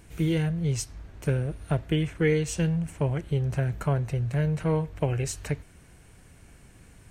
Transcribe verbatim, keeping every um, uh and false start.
B M is the abbreviation for Intercontinental Ballistic.